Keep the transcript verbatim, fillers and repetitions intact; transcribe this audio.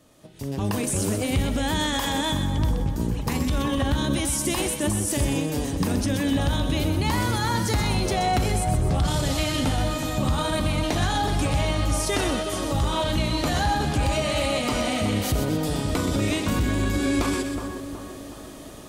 Always forever, and your love, it stays the same. Lord, your love, it never changes. Falling in love, falling in love again. It's true, falling in love again with you.